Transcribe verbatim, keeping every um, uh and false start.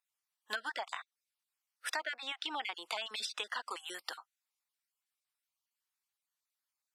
信忠、再び雪村に対面してかく言うと、